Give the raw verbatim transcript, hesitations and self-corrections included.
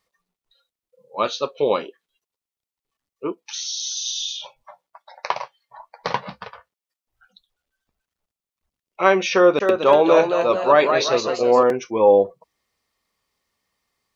What's the point? Oops. I'm sure that the dullness, the brightness of the orange will